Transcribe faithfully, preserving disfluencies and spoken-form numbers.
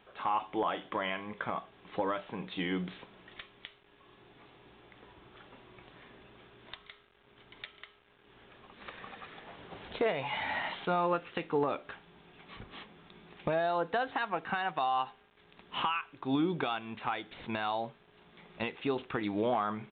Top Light brand fluorescent tubes. Okay, so let's take a look. Well, it does have a kind of a hot glue gun type smell, and it feels pretty warm.